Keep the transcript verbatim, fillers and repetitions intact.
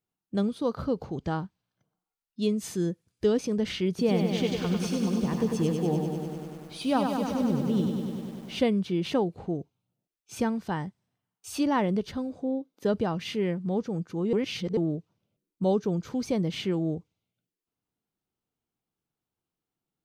能做刻苦的，因此德行的实践是长期萌芽的结果，需要付出努力，甚至受苦。相反，希腊人的称呼则表示某种卓越事物，某种出现的事物。